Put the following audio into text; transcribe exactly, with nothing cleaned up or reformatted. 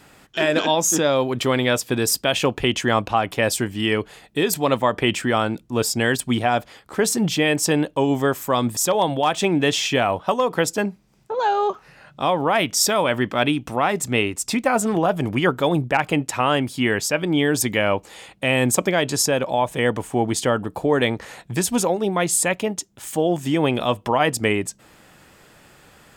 And also joining us for this special Patreon podcast review is one of our Patreon listeners. We have Kristen Jansen over from So I'm Watching This Show. Hello, Kristen. Hello. All right. So, everybody, Bridesmaids, two thousand eleven. We are going back in time here, seven years ago. And something I just said off air before we started recording, this was only my second full viewing of Bridesmaids.